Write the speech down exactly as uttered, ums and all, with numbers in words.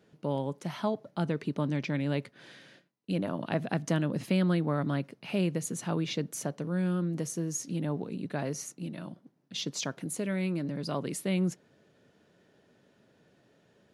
to help other people in their journey. Like, you know, I've, I've done it with family where I'm like, hey, this is how we should set the room. This is, you know, what you guys, you know, should start considering. And there's all these things.